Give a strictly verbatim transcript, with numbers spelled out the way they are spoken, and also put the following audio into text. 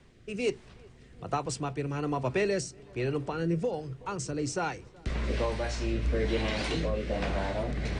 David. Matapos mapirmahan ng mga papeles, pinanumpanan ni Vong ang salaysay. Ikaw ba si Ferdinand Hipólito Navarro?